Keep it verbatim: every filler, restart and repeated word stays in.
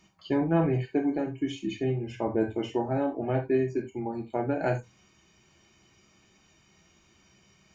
که اونم ریخته بودن تو شیشه نوشابه تا شوهرم اومد بریزه تو ماهیتابه از